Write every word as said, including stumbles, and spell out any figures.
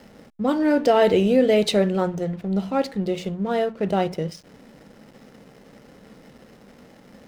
Monroe died a year later in London from the heart condition myocarditis.